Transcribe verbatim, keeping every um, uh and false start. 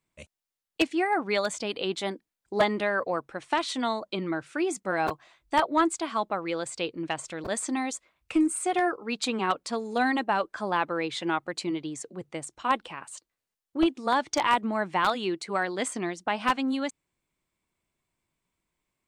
If you're a real estate agent, lender, or professional in Murfreesboro that wants to help our real estate investor listeners, consider reaching out to learn about collaboration opportunities with this podcast. We'd love to add more value to our listeners by having you